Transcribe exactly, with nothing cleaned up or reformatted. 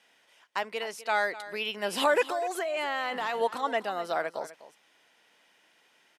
I'm going to start reading those articles, and I will comment on those articles.